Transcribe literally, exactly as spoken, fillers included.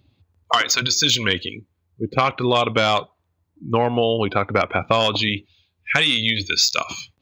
All right, so decision making. We talked a lot about normal. We talked about pathology. How do you use this stuff?